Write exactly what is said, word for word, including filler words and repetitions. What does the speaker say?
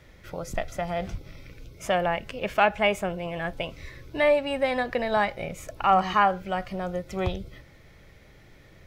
four steps ahead. So like if I play something and I think maybe they're not going to like this, I'll have like another three